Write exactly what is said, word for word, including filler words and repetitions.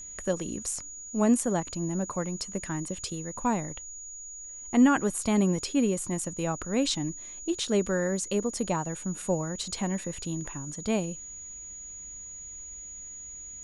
the leaves when selecting them according to the kinds of tea required. And notwithstanding the tediousness of the operation, each laborer is able to gather from four to ten or fifteen pounds a day.